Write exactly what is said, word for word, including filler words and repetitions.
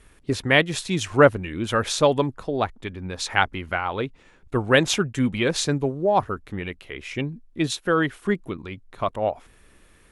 His Majesty's revenues are seldom collected in this happy valley, the rents are dubious, and the water communication is very frequently cut off.